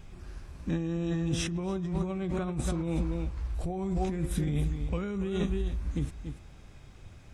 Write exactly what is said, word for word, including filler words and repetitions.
えー、死亡事故に関する合意決議及び